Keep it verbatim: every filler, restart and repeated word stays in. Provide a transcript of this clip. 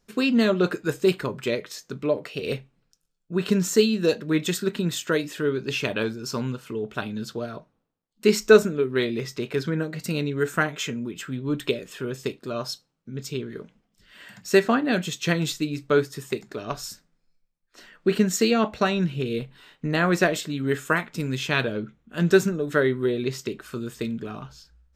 If we now look at the thick object, the block here, we can see that we're just looking straight through at the shadow that's on the floor plane as well. This doesn't look realistic as we're not getting any refraction which we would get through a thick glass material. So if I now just change these both to thick glass, we can see our plane here now is actually refracting the shadow and doesn't look very realistic for the thin glass.